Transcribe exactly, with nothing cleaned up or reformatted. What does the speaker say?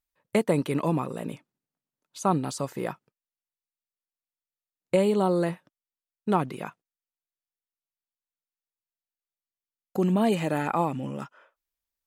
Etenkin omalleni. Sanna-Sofia. Eilalle, Nadia. Kun Mai herää aamulla,